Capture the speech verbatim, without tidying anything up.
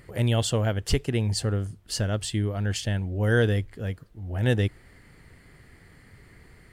And you also have a ticketing sort of setup, so you understand where are they, like, when are they.